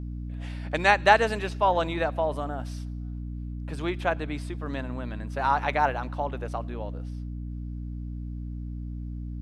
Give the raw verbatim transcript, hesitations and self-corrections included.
And that, that doesn't just fall on you, that falls on us. Because we've tried to be supermen and women and say, I, I got it, I'm called to this, I'll do all this.